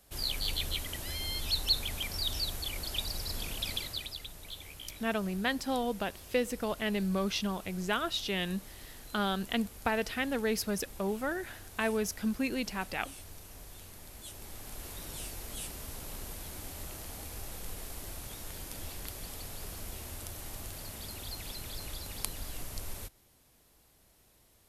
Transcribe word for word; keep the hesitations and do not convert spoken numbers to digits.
Not only mental, but physical and emotional exhaustion. Um, and by the time the race was over, I was completely tapped out.